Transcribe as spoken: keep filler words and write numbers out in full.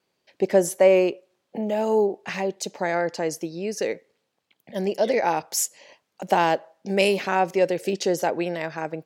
because they know how to prioritize the user. And the other apps that may have the other features that we now have in